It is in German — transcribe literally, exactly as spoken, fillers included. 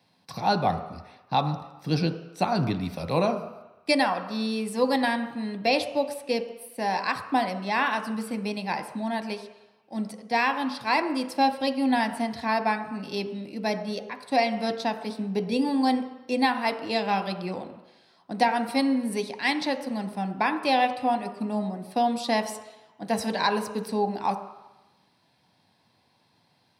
Zentralbanken haben frische Zahlen geliefert, oder? Genau, die sogenannten Beige Books gibt es äh, achtmal im Jahr, also ein bisschen weniger als monatlich. Und darin schreiben die zwölf regionalen Zentralbanken eben über die aktuellen wirtschaftlichen Bedingungen innerhalb ihrer Region. Und darin finden sich Einschätzungen von Bankdirektoren, Ökonomen und Firmenchefs. Und das wird alles bezogen auf